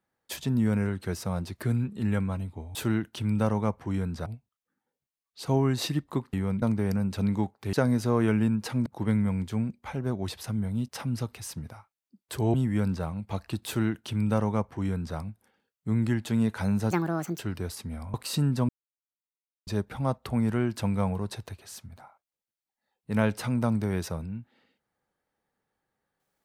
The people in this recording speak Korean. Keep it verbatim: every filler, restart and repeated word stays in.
추진위원회를 결성한 지 근 일 년 만이고 출 김다로가 부위원장, 서울시립극 위원장대회는 전국 대장에서 열린 창 구백 명 중 팔백오십삼 명이 참석했습니다. 조미 위원장, 박기출, 김다로가 부위원장, 윤길중이 간사장으로 선출되었으며 혁신정제 평화통일을 정강으로 채택했습니다. 이날 창당대회에선